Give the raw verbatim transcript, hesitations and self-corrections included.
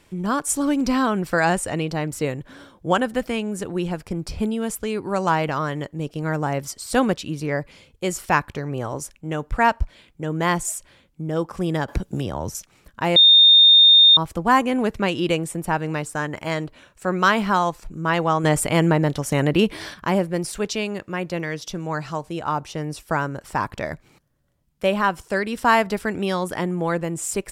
not slowing down for us anytime soon. One of the things we have continuously relied on making our lives so much easier is Factor meals. No prep, no mess, no cleanup meals. I off the wagon with my eating since having my son, and for my health, my wellness, and my mental sanity, I have been switching my dinners to more healthy options from Factor. They have thirty-five different meals and more than six